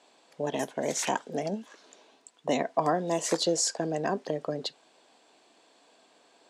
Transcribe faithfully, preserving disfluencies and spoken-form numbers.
whatever is happening. There are messages coming up. They're going to